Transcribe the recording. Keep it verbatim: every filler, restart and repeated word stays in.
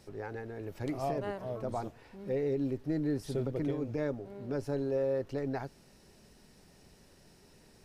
يعني انا الفريق آه ثابت آه طبعا الاثنين السباكين اللي قدامه مثلا تلاقي ان